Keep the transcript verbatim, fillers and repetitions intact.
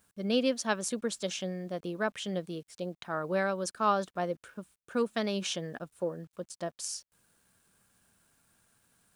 The natives have a superstition that the eruption of the extinct Tarawera was caused by the prof- profanation of foreign footsteps.